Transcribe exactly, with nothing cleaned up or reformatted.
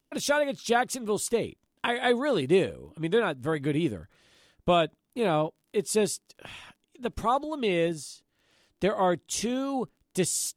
a shot against Jacksonville State. I, I really do. I mean, they're not very good either. But, you know, it's just the problem is there are two distinct